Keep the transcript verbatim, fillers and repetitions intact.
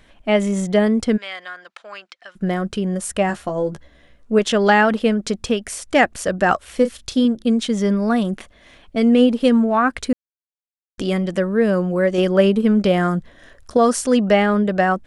as is done to men on the point of mounting the scaffold, which allowed him to take steps about fifteen inches in length, and made him walk to the end of the room, where they laid him down, closely bound about